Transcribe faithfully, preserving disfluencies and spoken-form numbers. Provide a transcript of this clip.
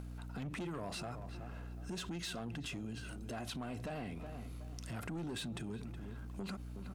I'm Peter Alsop. This week's song to choose is That's My Thang. After we listen to it, we'll talk.